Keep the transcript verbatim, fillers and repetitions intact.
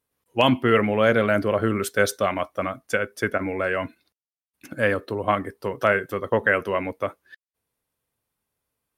Vampyr mulla on edelleen tuolla hyllyssä testaamattana, sitä mulle ei ole, ei ole tullut hankittua tai tuota, kokeiltua, mutta